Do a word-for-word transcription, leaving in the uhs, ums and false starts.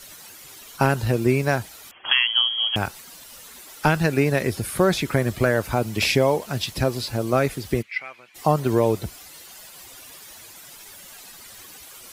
Angelina. Uh, Angelina is the first Ukrainian player I've had on the show, and she tells us how life has been travelling on the road.